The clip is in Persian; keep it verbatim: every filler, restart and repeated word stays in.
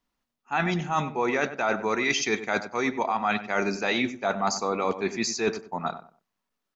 همین هم باید درباره شرکت‌هایی با عملکرد ضعیف در مسائل عاطفی صدق کند.